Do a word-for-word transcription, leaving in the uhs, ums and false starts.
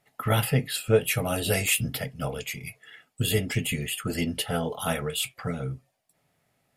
Graphics virtualization technology was introduced with Intel Iris Pro.